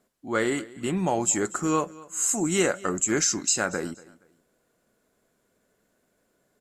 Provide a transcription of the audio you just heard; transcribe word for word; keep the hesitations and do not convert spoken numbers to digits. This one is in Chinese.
为鳞毛蕨科复叶耳蕨属下的一个种。